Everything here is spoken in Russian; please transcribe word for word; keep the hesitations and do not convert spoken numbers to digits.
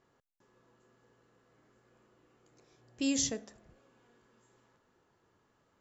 пишет